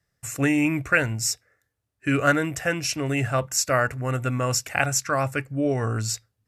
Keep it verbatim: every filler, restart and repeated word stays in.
fleeing prince who unintentionally helped start one of the most catastrophic wars